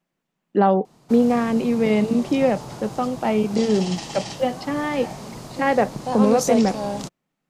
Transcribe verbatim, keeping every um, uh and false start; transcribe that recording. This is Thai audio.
เรามีงานอิเวนต์ที่แบบจะต้องไปดื่มกับเพื่อน ใช่ ใช่ แบบสมมุติว่าThat เป็น almost แบบ like a